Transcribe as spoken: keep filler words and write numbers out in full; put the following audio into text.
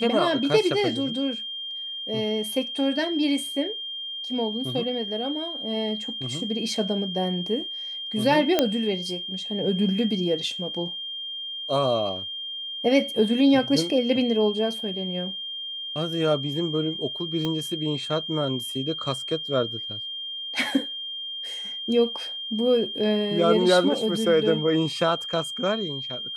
Ha, Kenar bir de kaç bir de dur yapacağım? dur. Hı. Ee, sektörden bir isim, kim olduğunu Hı hı. söylemediler ama e, çok Hı hı. güçlü bir iş adamı dendi. Hı hı. Güzel bir ödül verecekmiş. Hani ödüllü bir yarışma bu. Aa, Evet, ödülün yaklaşık bizim elli bin lira olacağı söyleniyor. hadi ya bizim bölüm okul birincisi bir inşaat mühendisiydi. Kasket verdiler. Yok, bu e, Yan yarışma yanlış mı söyledim? ödüllü. Bu inşaat kaskı var ya inşaat